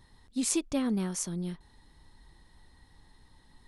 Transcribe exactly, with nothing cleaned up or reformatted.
You sit down now, Sonia.